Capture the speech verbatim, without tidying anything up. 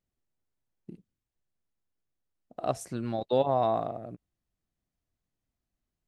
اصل الموضوع